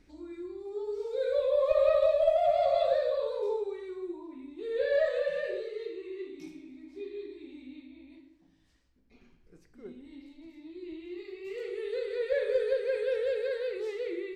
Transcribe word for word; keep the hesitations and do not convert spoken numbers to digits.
It's good.